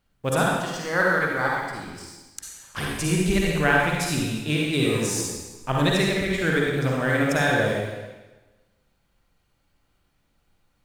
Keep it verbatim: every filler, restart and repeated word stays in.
What's that? Just generic or a graphic tees? I did get a graphic tee. It is. I'm going to take a picture of it because I'm wearing it on Saturday.